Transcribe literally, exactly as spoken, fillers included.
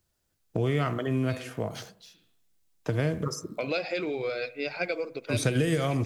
وعمالين نناقش في بعض. انت فاهم بس. والله حلو. هي حاجة برضو فاهم. مسلية اه